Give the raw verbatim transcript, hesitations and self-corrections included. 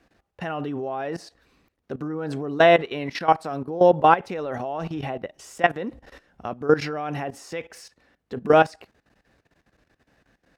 penalty-wise. The Bruins were led in shots on goal by Taylor Hall. He had seven. Uh, Bergeron had six. DeBrusk